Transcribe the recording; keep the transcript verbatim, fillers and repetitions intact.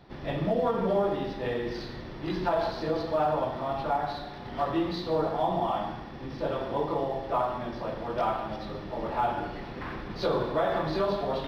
And more and more these days, these types of sales collateral and contracts are being stored online instead of local documents like Word documents or, or what have you. So right from Salesforce,